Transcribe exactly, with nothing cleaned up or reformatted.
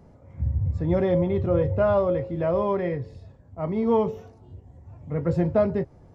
Señores ministros de Estado, legisladores, amigos, representantes